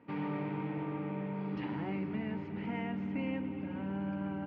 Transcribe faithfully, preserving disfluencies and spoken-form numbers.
Time is passing by.